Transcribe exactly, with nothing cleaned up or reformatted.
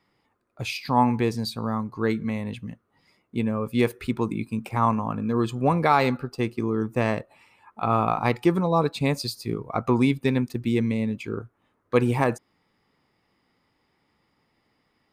a strong business around great management. You know, if you have people that you can count on. And there was one guy in particular that uh, I'd given a lot of chances to. I believed in him to be a manager, but he had